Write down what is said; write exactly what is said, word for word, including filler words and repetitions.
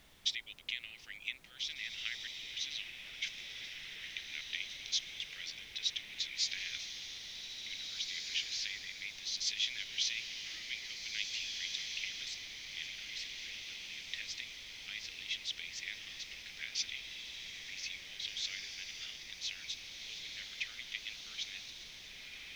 University will begin offering in-person and hybrid courses on March fourth, according to an update from the school's president to students and staff. University officials say they made this decision after seeing improving COVID nineteen rates on campus and increasing availability of testing, isolation space, and hospital capacity. V C U also cited mental health concerns, hoping that returning to in-person